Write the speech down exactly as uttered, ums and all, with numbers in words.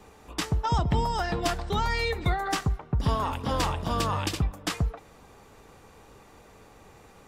Oh boy, what flavor? Pie, pie, pie.